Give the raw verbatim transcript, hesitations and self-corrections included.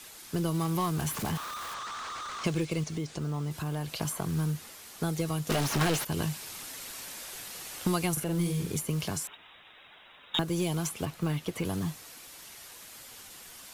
med de man var mest med. Jag brukar inte byta med någon i parallellklassen, men Nadja var inte vem som helst heller. Hon var ganska ny i sin klass. Jag hade genast lagt märke till henne.